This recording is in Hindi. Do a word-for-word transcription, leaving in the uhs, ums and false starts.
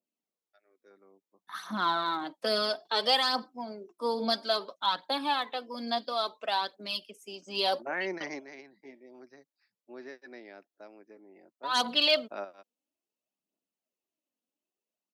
परेशान होते हैं लोगों को। हाँ, तो अगर आपको मतलब आता है आटा गूँथना तो आप रात में किसी से या पूरी नहीं, नहीं, नहीं, नहीं, नहीं मुझे मुझे नहीं आता मुझे नहीं आता। आपके लिए अ